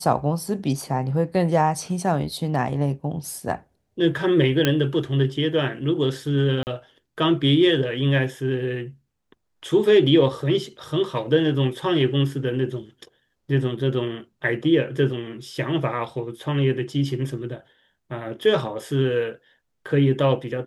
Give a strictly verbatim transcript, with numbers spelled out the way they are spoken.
小公司比起来，你会更加倾向于去哪一类公司啊？那看每个人的不同的阶段，如果是刚毕业的，应该是，除非你有很喜很好的那种创业公司的那种、那种这种 idea、这种想法或创业的激情什么的，啊、最好是可以到比较